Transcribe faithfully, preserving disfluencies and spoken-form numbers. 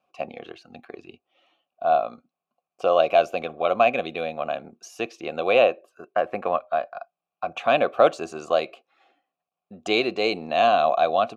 ten years or something crazy. Um, so like I was thinking, what am I going to be doing when I'm sixty? And the way I I think I want, I I'm trying to approach this is like day to day now. I want to